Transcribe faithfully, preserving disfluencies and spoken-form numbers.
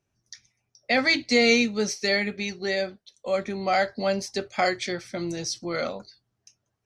Every day was there to be lived or to mark one's departure from this world.